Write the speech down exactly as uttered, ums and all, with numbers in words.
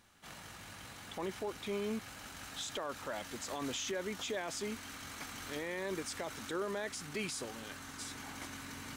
twenty fourteen Starcraft. It's on the Chevy chassis, and it's got the Duramax diesel in it.